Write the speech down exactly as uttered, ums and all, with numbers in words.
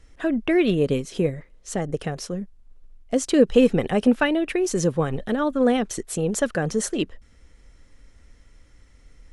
"How dirty it is here," sighed the councillor. "As to a pavement, I can find no traces of one, and all the lamps, it seems, have gone to sleep."